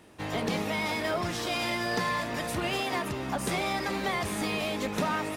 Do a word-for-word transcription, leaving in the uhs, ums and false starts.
And if an ocean lies between us, I'll send a message across